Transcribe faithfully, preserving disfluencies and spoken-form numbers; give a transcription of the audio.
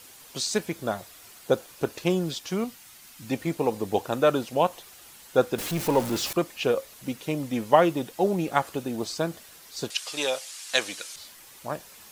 specific now that pertains to the people of the book, and that is what? That the people of the scripture became divided only after they were sent such clear evidence, right?